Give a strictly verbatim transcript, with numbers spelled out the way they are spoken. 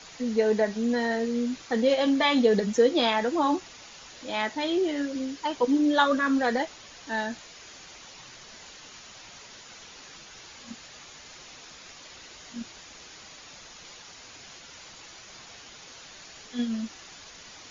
Dự định ờ, hình như em đang dự định sửa nhà đúng không? Nhà thấy thấy cũng lâu năm rồi đấy. À, ừ.